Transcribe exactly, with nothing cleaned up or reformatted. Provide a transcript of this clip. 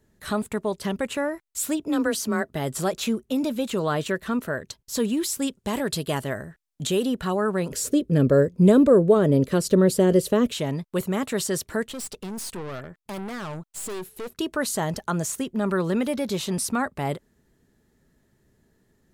Comfortable temperature? Sleep Number Smart Beds let you individualize your comfort so you sleep better together. J D Power ranks Sleep Number number one in customer satisfaction with mattresses purchased in-store. And now, save fifty percent on the Sleep Number Limited Edition Smart Bed